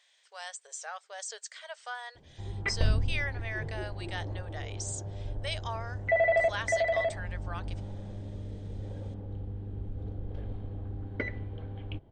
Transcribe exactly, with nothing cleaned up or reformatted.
west, the southwest, so it's kind of fun. So here in America, we got No Dice. They are classic alternative rock. If